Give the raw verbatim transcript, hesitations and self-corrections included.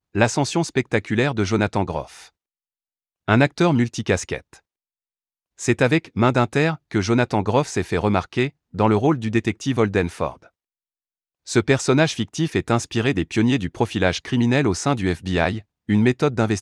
L'ascension spectaculaire de Jonathan Groff. Un acteur multicasquette. C'est avec Main d'Inter que Jonathan Groff s'est fait remarquer, dans le rôle du détective Holden Ford. Ce personnage fictif est inspiré des pionniers du profilage criminel au sein du F B I, une méthode d'investigation